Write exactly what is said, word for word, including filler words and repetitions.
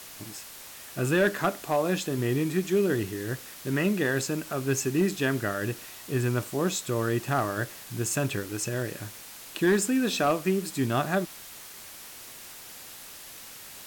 As they are cut, polished, and made into jewelry here, the main garrison of the city's gem guard is in the four-story tower at the center of this area. Curiously, the Shadow Thieves do not have